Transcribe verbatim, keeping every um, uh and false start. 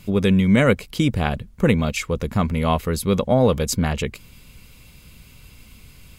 with a numeric keypad, pretty much what the company offers with all of its Magic